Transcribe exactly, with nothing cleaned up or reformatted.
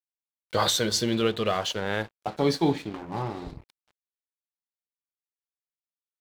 Já si myslím, Indro, to dáš, ne? Tak to vyzkoušíme.